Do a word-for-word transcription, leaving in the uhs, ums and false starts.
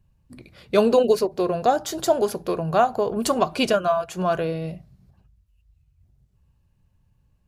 영동고속도로인가? 춘천고속도로인가? 그거 엄청 막히잖아, 주말에.